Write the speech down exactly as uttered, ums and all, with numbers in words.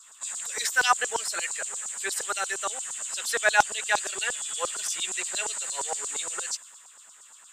तो इस तरह आपने बॉल सेलेक्ट करना है। फिर से बता देता हूँ, सबसे पहले आपने क्या करना है, बॉल का सीम देखना है, वो दबा हुआ नहीं होना चाहिए।